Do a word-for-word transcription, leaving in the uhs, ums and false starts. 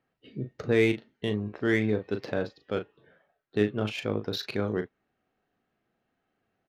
He played in three of the Tests but did not show the skill required.